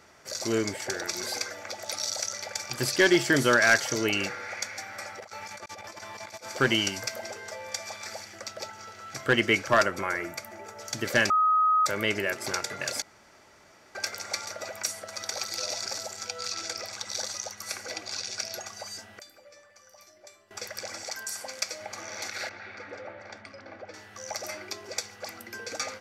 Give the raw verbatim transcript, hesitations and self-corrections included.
Gloom shrooms. The Skody shrooms are actually pretty, a pretty big part of my defense, so maybe that's not the best.